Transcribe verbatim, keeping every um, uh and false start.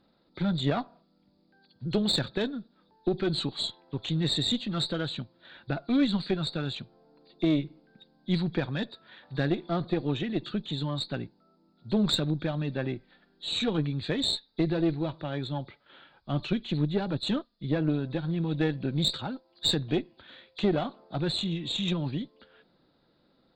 plein d'I A, dont certaines open source, donc qui nécessitent une installation. Bah, eux, ils ont fait l'installation. Et ils vous permettent d'aller interroger les trucs qu'ils ont installés. Donc ça vous permet d'aller sur Hugging Face et d'aller voir par exemple un truc qui vous dit, ah bah tiens, il y a le dernier modèle de Mistral, sept B, qui est là, ah bah si, si j'ai envie,